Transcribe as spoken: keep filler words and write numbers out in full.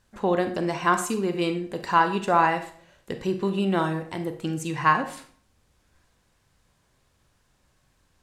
important than the house you live in, the car you drive, the people you know, and the things you have?